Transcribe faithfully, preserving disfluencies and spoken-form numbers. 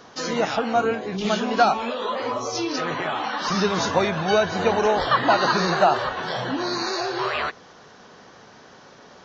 할 말을 읽기만 줍니다. 김재동 씨 거의 무아지경으로 빠져듭니다.